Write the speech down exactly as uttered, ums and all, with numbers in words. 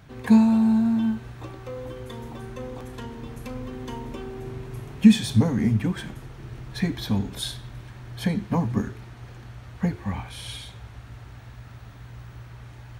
God. Jesus, Mary, and Joseph, save souls. Saint Norbert, pray for us.